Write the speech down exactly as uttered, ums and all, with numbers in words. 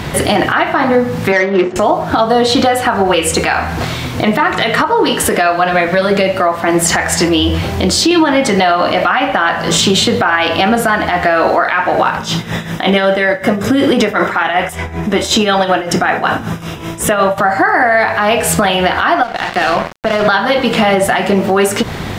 and I find her very useful, although she does have a ways to go. In fact, a couple weeks ago, one of my really good girlfriends texted me, and she wanted to know if I thought she should buy Amazon Echo or Apple Watch. I know they're completely different products, but she only wanted to buy one. So for her, I explained that I love Echo, but I love it because I can voice